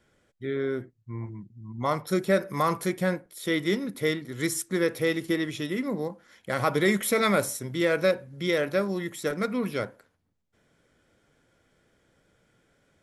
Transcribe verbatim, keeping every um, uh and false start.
Ee, m- mantıken mantıken şey değil mi? Tel- riskli ve tehlikeli bir şey değil mi bu? Yani habire yükselemezsin. Bir yerde bir yerde o yükselme duracak.